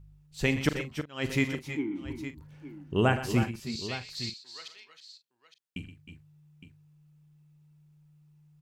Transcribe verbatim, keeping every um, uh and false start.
Saint George United, Laxey,